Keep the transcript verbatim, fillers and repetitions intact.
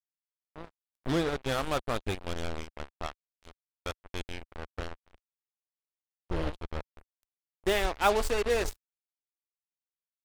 We, again, I'm not trying to take money out of anybody's pocket. That's what they need for their friends. Damn, I will say this.